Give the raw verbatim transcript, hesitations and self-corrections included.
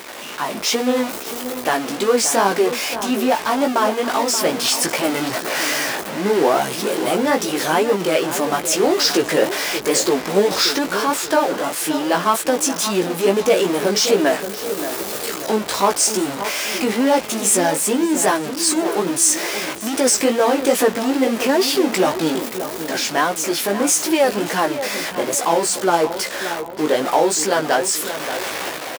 Ein Schimmel, dann die Durchsage, die wir alle meinen auswendig zu kennen. Nur, je länger die Reihung der Informationsstücke, desto bruchstückhafter oder fehlerhafter zitieren wir mit der inneren Stimme. Und trotzdem gehört dieser Singsang zu uns, wie das Geläut der verbliebenen Kirchenglocken, das schmerzlich vermisst werden kann, wenn es ausbleibt oder im Ausland als